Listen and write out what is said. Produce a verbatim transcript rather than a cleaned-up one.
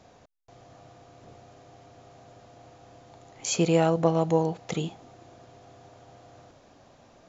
сериал балабол три